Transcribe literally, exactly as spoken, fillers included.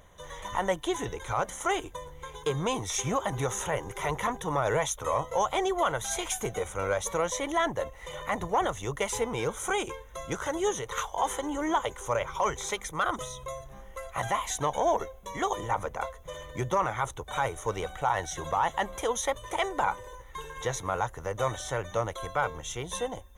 And I give you the card free. It means you and your friend can come to my restaurant or any one of sixty different restaurants in London, and one of you gets a meal free. You can use it how often you like for a whole six months. And that's not all. Look, Lavaduck, you don't have to pay for the appliance you buy until September. Just my luck, they don't sell doner kebab machines, innit?